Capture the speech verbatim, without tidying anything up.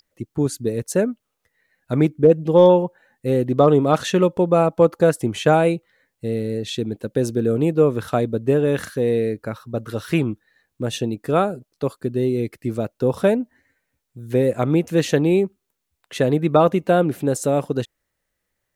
טיפוס בעצם. עמית בית דרור, דיברנו עם אח שלו פה בפודקאסט, עם שי, שמטפס בלאונידו וחי בדרך, כך בדרכים, מה שנקרא, תוך כדי כתיבת תוכן. ועמית ושני, כשאני דיברתי איתם לפני עשרה חודשים,